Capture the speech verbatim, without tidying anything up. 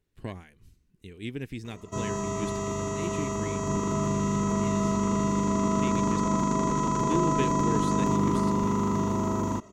prime. You know, even if he's not the player he used to be. A J Green is maybe just a little bit worse than he used to be.